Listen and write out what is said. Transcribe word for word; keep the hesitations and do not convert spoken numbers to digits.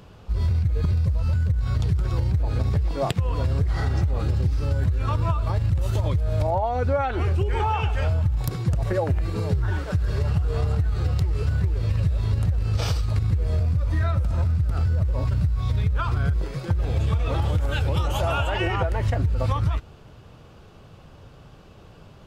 Bra duell! Den er kjempebra.